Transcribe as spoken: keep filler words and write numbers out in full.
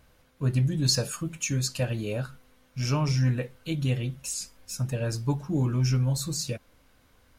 Au début de sa fructueuse carrière, Jean-Jules Eggericx s'intéresse beaucoup au logement social.